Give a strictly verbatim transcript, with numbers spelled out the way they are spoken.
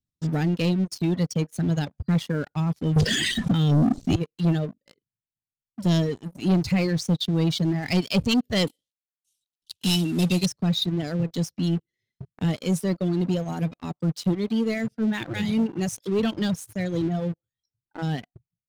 run game too, to take some of that pressure off of, um, the, you know, the the entire situation there. I, I think that um, my biggest question there would just be, uh, is there going to be a lot of opportunity there for Matt Ryan? We don't necessarily know uh,